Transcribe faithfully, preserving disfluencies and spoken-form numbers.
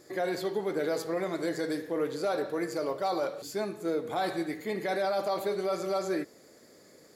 care se ocupă de această problemă, Direcția de Ecologizare, Poliția Locală. Sunt haite de câini care arată altfel de la zi la zi.